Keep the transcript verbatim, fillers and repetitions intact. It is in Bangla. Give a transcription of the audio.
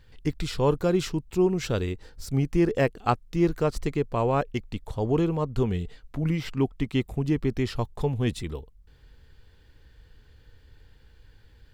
একটি সরকারি সূত্র অনুসারে, স্মিথের এক আত্মীয়ের কাছ থেকে পাওয়া একটি খবরের মাধ্যমে পুলিশ লোকটিকে খুঁজে পেতে সক্ষম হয়েছিল।